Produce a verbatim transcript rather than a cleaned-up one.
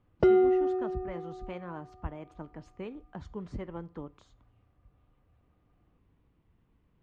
Dibuixos que els presos feien a les parets del castell es conserven tots.